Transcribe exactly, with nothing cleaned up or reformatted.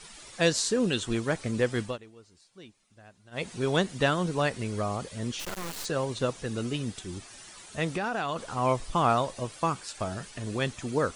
As soon as we reckoned everybody was asleep that night, we went down to Lightning Rod and shut ourselves up in the lean-to, and got out our pile of foxfire and went to work.